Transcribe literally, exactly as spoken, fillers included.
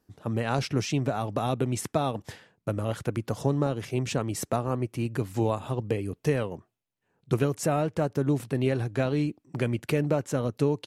המאה ה-שלושים וארבע במספר. במערכת הביטחון מעריכים שהמספר האמיתי גבוה הרבה יותר. דובר צה"ל תת-אלוף דניאל הגרי גם התקן בהצהרתו